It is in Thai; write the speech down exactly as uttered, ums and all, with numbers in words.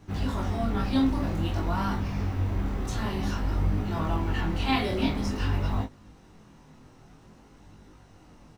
พี่ขอโทษนะที่ต้องพูดแบบนี้แต่ว่าใช่ค่ะเราเราลองมาทำแค่เดือนนี้เดือนสุดท้ายพอ